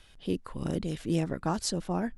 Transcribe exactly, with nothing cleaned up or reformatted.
He could, if he ever got so far.